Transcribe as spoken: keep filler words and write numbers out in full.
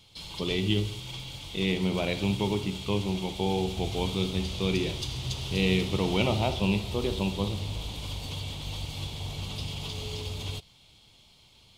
colegio. Eh, me parece un poco chistoso, un poco jocoso esa historia. Eh, pero bueno, ajá, son historias, son cosas.